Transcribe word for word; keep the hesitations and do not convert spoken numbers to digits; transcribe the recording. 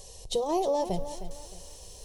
July eleventh.